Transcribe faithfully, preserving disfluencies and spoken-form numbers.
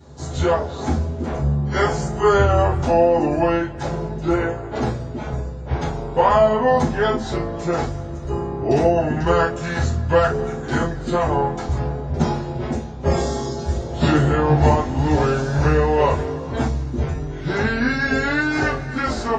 Just, it's there for the waiting day. Bible gets a tip. Oh, Mackie's back in town. To hear about Louis Miller.